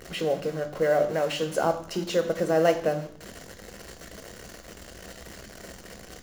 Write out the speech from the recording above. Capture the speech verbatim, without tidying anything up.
she won't give her Queer Out Notions up teacher because I like the